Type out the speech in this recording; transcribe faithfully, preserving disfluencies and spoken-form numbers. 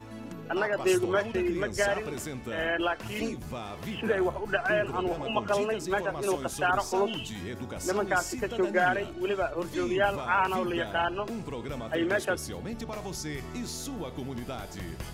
annaga deegaanka ma gaarin laakiin siday wax u dhaceen aan wax u maqalnay meeshaas inuu khasaaro culus nimankaas ka soo gaaray waliba horjoogayaal caan ah oo la yaqaano ay meeshaas especialmente para você e sua comunidade.